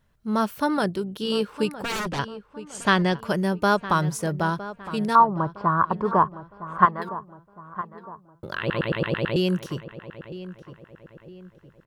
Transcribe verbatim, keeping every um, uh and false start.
ꯃꯐꯝ ꯑꯗꯨꯒꯤ ꯍꯨꯏꯀꯣꯟꯗ ꯁꯥꯟꯅ ꯈꯣꯠꯅꯕ ꯄꯥꯝꯖꯕ ꯍꯨꯏꯅꯥꯎ ꯃꯆꯥ ꯑꯗꯨꯒ ꯁꯥꯟꯅꯃꯤꯟꯅꯕꯗ ꯅꯨꯡꯉꯥꯏꯅ ꯂꯦꯟꯈꯤ꯫